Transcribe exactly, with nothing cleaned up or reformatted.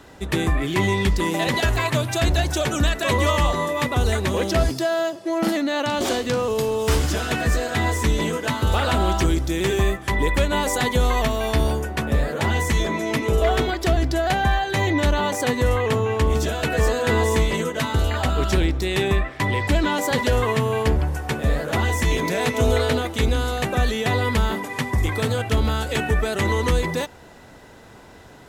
Ella cago choite choluneta yo. O choite mulinera sa yo. Chale será si yuda. Bala mo choite le kwena sa yo. Era si muno. Mo choite linera sa yo. Chale será si yuda. O choite le kwena sa yo. Era si te tungana no kinga bali alama. Ikonyo toma e pupero no no ite.